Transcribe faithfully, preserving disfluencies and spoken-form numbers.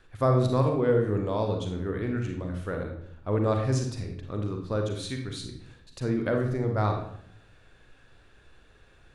If I was not aware of your knowledge and of your energy, my friend, I would not hesitate, under the pledge of secrecy, to tell you everything about